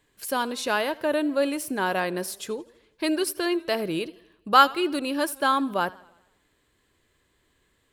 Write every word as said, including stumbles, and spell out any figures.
افسانہٕ شایع کرن وٲلِس ناراینس چھُ ہندوستٲنی تحریر باقی دنیاہَس تام وات۔